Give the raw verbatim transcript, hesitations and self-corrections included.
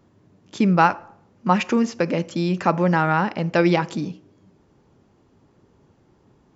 Kimbap Mushroom Spaghetti Carbonara and Teriyaki